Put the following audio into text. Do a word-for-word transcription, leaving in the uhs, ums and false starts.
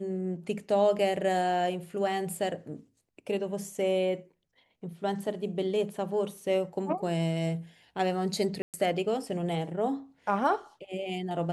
mh, TikToker, eh, influencer, mh, credo fosse influencer di bellezza forse, o comunque aveva un centro estetico, se non erro, Ah, e una roba